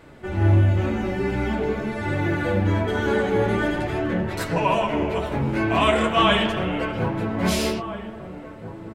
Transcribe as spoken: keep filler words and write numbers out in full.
Komm, arbeite,